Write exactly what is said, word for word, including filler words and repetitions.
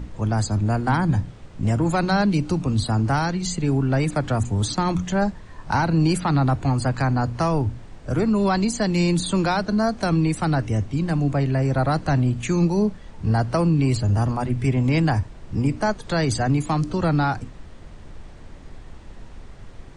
voalazany lalàna niarovana ny tompony zandary sy ireo olona efatra voasambotra ary ny fananam-panjakana tao. Ireo no anisany nisongadina tamin'ny fanadihadiana momba ilay raratany Kongo nataon'ny zandarmariam-pirenena. Nitatitra izany famtorana